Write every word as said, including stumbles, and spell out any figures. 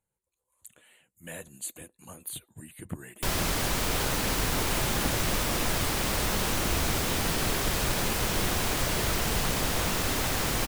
Madden spent months recuperating.